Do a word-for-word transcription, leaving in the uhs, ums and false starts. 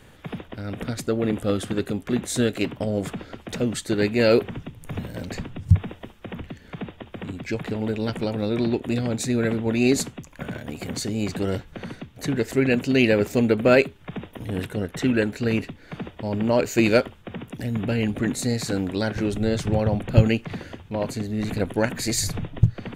and past the winning post with a complete circuit of Toaster to go. And the jockey on Little Apple having a little look behind, see where everybody is, and you can see he's got a two to three length lead over Thunder Bay, who's got a two length lead on Night Fever, then Bay and Princess and Gladriel's Nurse right on Pony, Martin's Music and Abraxas,